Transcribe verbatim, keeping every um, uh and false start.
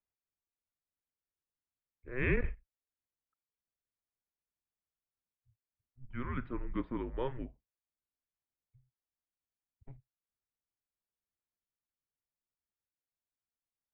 ¿Eh? Yo no le he echado nunca solo un mango.